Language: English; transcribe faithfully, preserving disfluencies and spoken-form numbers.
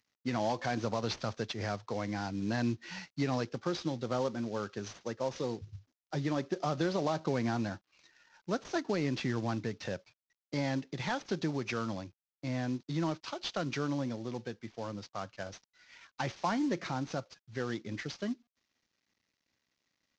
you know, all kinds of other stuff that you have going on. And then, you know, like the personal development work is like also, uh, you know, like the, uh, there's a lot going on there. Let's segue into your one big tip, and it has to do with journaling. And, you know, I've touched on journaling a little bit before on this podcast. I find the concept very interesting.